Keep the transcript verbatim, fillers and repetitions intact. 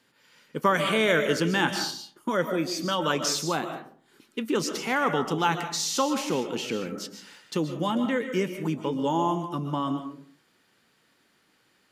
If our hair is a mess, or if we smell like sweat, it feels terrible to lack social assurance, to wonder if we belong among